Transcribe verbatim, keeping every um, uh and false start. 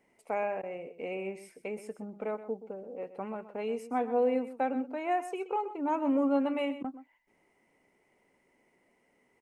Está, é, é, isso, é isso que me preocupa. Então, para isso, mais valia votar no P S e pronto, e nada muda na mesma.